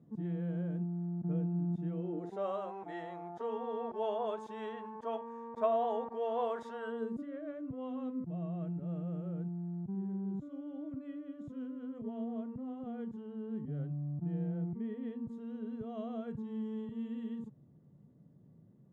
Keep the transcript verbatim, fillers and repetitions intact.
间，恳求圣灵住我心中，超过世间万般恩。耶稣，你是万爱之源，怜悯慈爱。